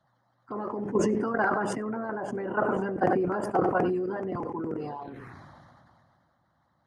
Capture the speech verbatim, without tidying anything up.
Com a compositora va ser una de les més representatives del període neocolonial.